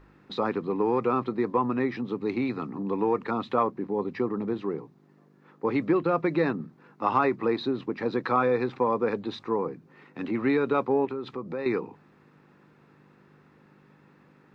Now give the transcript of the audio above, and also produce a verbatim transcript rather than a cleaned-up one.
the sight of the Lord after the abominations of the heathen, whom the Lord cast out before the children of Israel. For he built up again the high places which Hezekiah his father had destroyed, and he reared up altars for Baal,